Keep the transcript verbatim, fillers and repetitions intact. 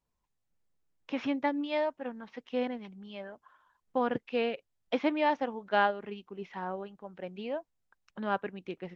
que sientan miedo, pero no se queden en el miedo, porque ese miedo a ser juzgado, ridiculizado o incomprendido no va a permitir que se